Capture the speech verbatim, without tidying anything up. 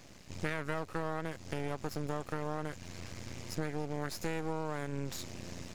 may have Velcro on it. Maybe I'll put some Velcro on it to make it a little more stable, and